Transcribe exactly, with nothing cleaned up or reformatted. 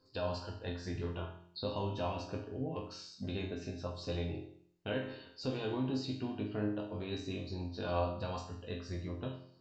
JavaScript executor. So how JavaScript works behind the scenes of Selenium, right? So we are going to see two different ways using uh, JavaScript executor.